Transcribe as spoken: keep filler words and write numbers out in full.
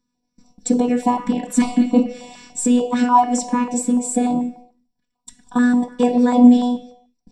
Two bigger fat pants. See how I was practicing sin? Um, it led me